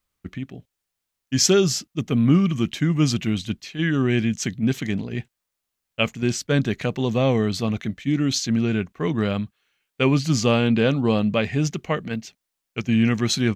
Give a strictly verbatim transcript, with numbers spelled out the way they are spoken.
other people. He says that the mood of the two visitors deteriorated significantly after they spent a couple of hours on a computer-simulated program that was designed and run by his department at the University of